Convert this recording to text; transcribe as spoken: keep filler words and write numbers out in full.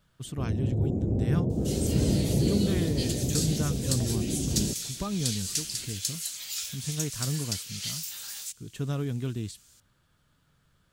것으로 알려지고 있는데요. 이종대 정의당 전 의원, 국방위원이었죠, 국회에서. 좀 생각이 다른 것 같습니다. 그 전화로 연결돼 있습니다.